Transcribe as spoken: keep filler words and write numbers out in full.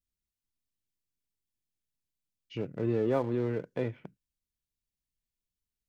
是，而且要不就是哎